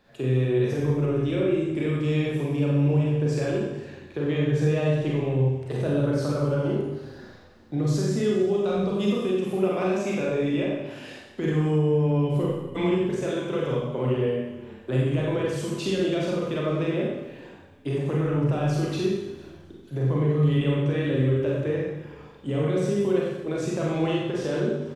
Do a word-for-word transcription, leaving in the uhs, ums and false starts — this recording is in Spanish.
que se comprometió y creo que fue un día muy especial. Creo que desde ese día dije como, esta es la persona para mí. No sé si hubo tantos hitos, de hecho fue una mala cita, te diría, pero fue muy especial dentro de todo. Como que la invité a comer sushi a mi casa porque era pandemia, y después no le gustaba el sushi. Después me dijo que iría a un té, le di vuelta al té, y aún así fue una, una cita muy especial.